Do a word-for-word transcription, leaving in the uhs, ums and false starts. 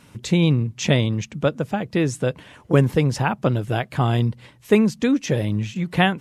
routine changed. But the fact is that when things happen of that kind, things do change. You can't